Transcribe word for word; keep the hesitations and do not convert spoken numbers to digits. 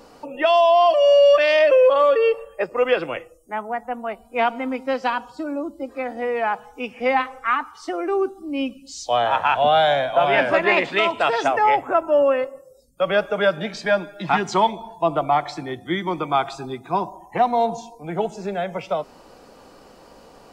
Es probier's mal. Na, warte mal. Ich hab nämlich das absolute Gehör. Ich höre absolut nichts. Oi, oi, oi. Da wird's natürlich schlecht ausschauen, gell? Noch einmal. Da wird, da wird nichts werden. Ich würde sagen, wenn der Maxi nicht will, wenn der Maxi nicht kann, hören wir uns und ich hoffe, Sie sind einverstanden.